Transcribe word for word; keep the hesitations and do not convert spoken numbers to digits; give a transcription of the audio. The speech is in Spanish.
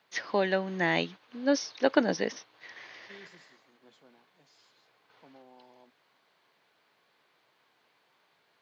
Hollow Knight. ¿Los, ¿Lo conoces? Sí, sí, sí, sí, me suena. Es como